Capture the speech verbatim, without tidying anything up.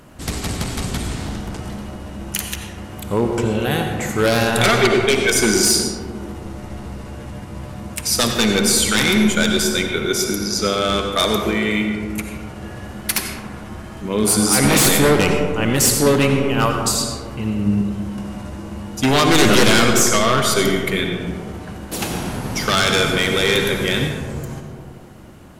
Oh, Claptrap. I don't even think this is something that's strange. I just think that this is uh, probably Moses. I miss floating. I miss floating out in... Do you want me to get out of the car so you can try to melee it again?